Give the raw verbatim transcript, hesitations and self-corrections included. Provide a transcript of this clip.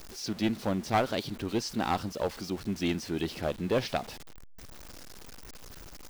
zu den von zahlreichen Touristen Aachens aufgesuchten Sehenswürdigkeiten der Stadt.